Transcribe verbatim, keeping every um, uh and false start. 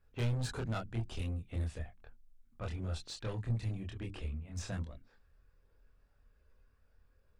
James could not be king in effect, but he must still continue to be king in semblance.